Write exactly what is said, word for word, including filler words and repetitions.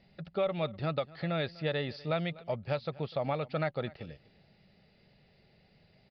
ଆମ୍ବେଦକର ମଧ୍ୟ ଦକ୍ଷିଣ ଏସିଆରେ ଇସଲାମିକ ଅଭ୍ୟାସକୁ ସମାଲୋଚନା କରିଥିଲେ।